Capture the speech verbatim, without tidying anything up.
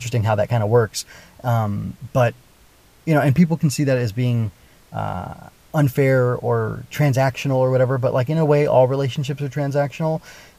interesting how that kind of works. Um, but, you know, and people can see that as being uh, unfair or transactional or whatever. But like in a way, all relationships are transactional.